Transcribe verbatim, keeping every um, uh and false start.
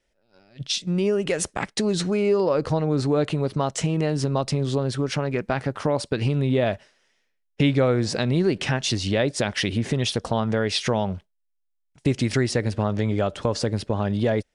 nearly gets back to his wheel. O'Connor was working with Martinez, and Martinez was on his wheel trying to get back across. But Hindley, yeah, he goes and nearly catches Yates, actually. He finished the climb very strong. fifty-three seconds behind Vingegaard, twelve seconds behind Yates.